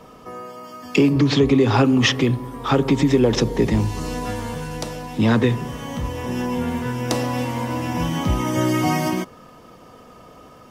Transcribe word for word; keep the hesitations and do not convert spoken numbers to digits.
एक दूसरे के लिए हर मुश्किल, हर किसी से लड़ सकते थे हम, याद है?